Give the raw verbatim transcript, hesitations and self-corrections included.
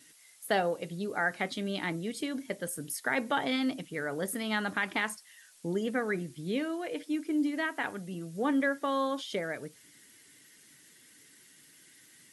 So if you are catching me on YouTube, hit the subscribe button. If you're listening on the podcast, leave a review if you can do that. That would be wonderful. Share it with